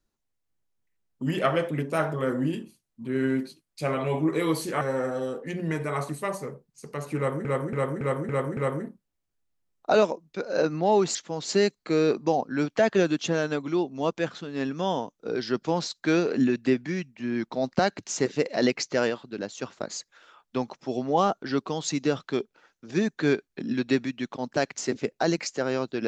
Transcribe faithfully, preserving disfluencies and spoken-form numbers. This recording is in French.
Oui, avec le tacle, oui, de Tchalanoglu et aussi euh, une main dans la surface. C'est parce que tu l'as vu, tu l'as vu, tu l'as vu, tu l'as vu, tu l'as vu, tu l'as vu. Alors, p- euh, moi aussi, je pensais que, bon, le tacle de Çalhanoğlu, moi personnellement, euh, je pense que le début du contact s'est fait à l'extérieur de la surface. Donc, pour moi, je considère que, vu que le début du contact s'est fait à l'extérieur de